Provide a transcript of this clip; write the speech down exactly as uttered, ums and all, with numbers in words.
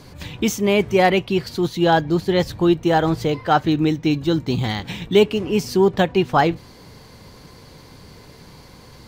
इस नए त्यारे की खसूसियात दूसरे सुखोई त्यारों से काफ़ी मिलती जुलती हैं, लेकिन इस सू थर्टी फाइव